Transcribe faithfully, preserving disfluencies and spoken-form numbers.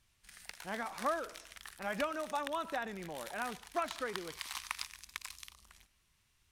And I got hurt. And I don't know if I want that anymore. And I was frustrated with it.